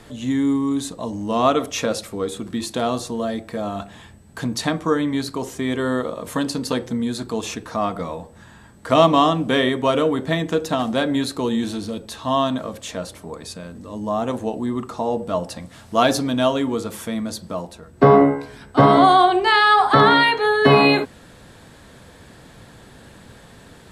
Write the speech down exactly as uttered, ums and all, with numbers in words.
Use a lot of chest voice would be styles like uh, contemporary musical theater, for instance like the musical Chicago. Come on babe, why don't we paint the town? That musical uses a ton of chest voice and a lot of what we would call belting. Liza Minnelli was a famous belter. Oh, now I believe.